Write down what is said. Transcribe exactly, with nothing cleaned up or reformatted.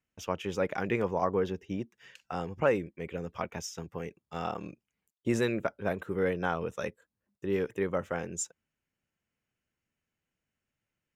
watchers, like I'm doing a Vlog Wars with Heath. Um, we'll probably make it on the podcast at some point. Um, he's in Va- Vancouver right now with like three three of our friends.